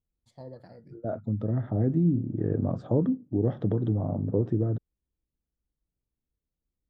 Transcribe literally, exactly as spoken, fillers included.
اصحابك عادي؟ لا كنت رايح عادي مع اصحابي، ورحت برضو مع مراتي بعد